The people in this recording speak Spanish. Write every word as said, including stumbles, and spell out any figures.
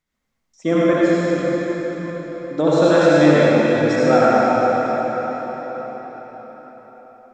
Siempre dos horas y media encerrada.